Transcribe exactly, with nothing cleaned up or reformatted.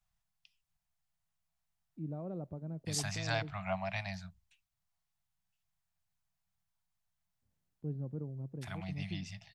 Y la hora la pagan a Esta sí cuarenta sabe dólares. programar en eso. Pues no, pero una Pero pregunta, muy ¿cómo así? difícil.